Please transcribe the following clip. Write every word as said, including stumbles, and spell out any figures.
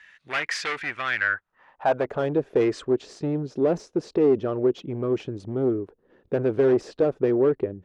like Sophie Viner, had the kind of face which seems less the stage on which emotions move than the very stuff they work in.